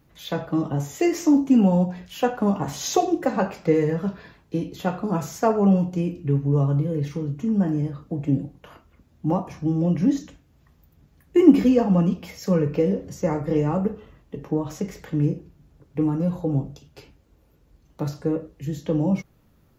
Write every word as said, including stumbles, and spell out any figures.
Chacun a ses sentiments, chacun a son caractère et chacun a sa volonté de vouloir dire les choses d'une manière ou d'une autre. Moi, je vous montre juste une grille harmonique sur laquelle c'est agréable de pouvoir s'exprimer de manière romantique. Parce que justement,